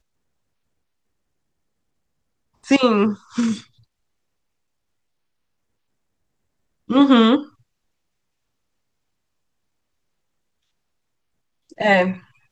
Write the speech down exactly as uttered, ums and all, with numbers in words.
Sim. Uhum. É.